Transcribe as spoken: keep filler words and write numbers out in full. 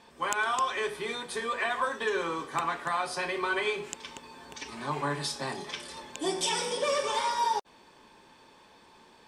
Well, if you two ever do come across any money, you know where to spend it.